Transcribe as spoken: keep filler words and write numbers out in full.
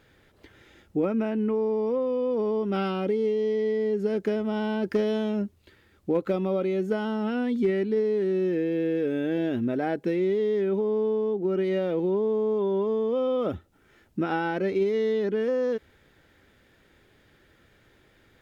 ወመኑ ማሪ ዘከማከ ወከመ ወሬዛ የል መላትይሁ ጉርየሁ ማርኢር